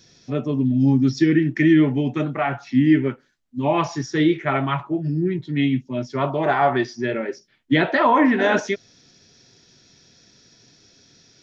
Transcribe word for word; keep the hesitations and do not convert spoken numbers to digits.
para todo mundo, o Senhor Incrível voltando para ativa. Nossa, isso aí, cara, marcou muito minha infância. Eu adorava esses heróis. E até hoje, né, assim,